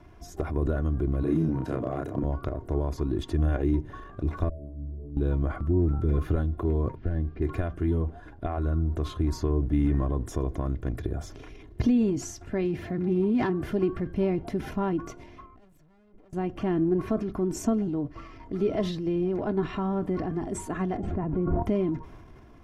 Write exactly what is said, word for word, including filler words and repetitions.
تستحظى دائما بملايين المتابعات على مواقع التواصل الاجتماعي. المحبوب فرانكو فرانك كابريو أعلن تشخيصه بمرض سرطان البنكرياس. Please pray for me. I'm fully prepared to fight as I can. من فضلكم صلوا لأجلي وأنا حاضر، أنا على استعداد تام